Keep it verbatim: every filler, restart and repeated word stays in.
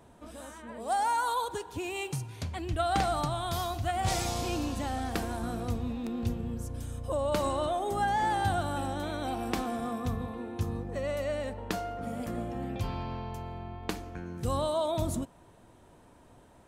All the kings and all their kingdoms. Oh, oh, yeah, yeah. Those with